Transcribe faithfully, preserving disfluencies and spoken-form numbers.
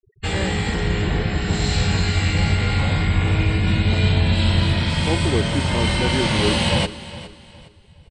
Hopefully, two pounds heavier than eight pounds.